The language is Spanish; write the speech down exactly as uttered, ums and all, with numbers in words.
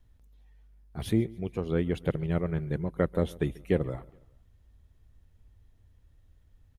Así, muchos de ellos terminaron en demócratas de izquierda.